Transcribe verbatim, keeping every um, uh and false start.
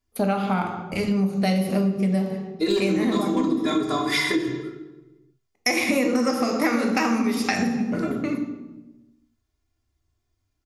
صراحة المختلف أوي كده. إلا إن أنا النضافة برضه بتعمل طعم حلو. النضافة بتعمل طعم مش حلو.